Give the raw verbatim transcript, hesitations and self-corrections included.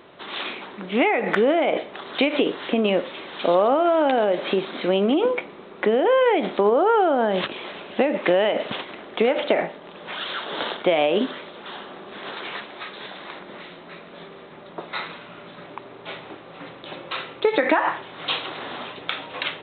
Very good. Jiffy, can you... Oh, is he swinging? Good boy. Very good. Drifter, stay. Drifter, come.